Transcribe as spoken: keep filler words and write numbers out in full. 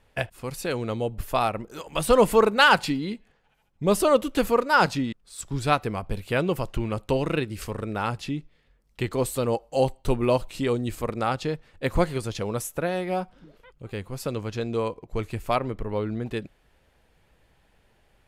Eh, forse è una mob farm. No, ma sono fornaci? Ma sono tutte fornaci? Scusate, ma perché hanno fatto una torre di fornaci che costano otto blocchi ogni fornace? E qua che cosa c'è? Una strega? Ok, qua stanno facendo qualche farm probabilmente...